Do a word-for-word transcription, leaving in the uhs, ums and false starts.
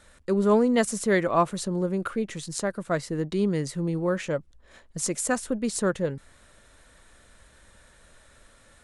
It was only necessary to offer some living creatures in sacrifice to the demons whom he worshipped, and success would be certain.